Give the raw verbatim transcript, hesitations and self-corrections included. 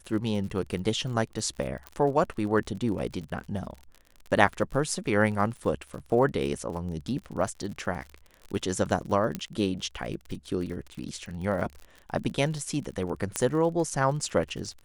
threw me into a condition like despair, for what we were to do I did not know. But after persevering on foot for four days along the deep rusted track, which is of that large gauge type peculiar to Eastern Europe, I began to see that there were considerable sound stretches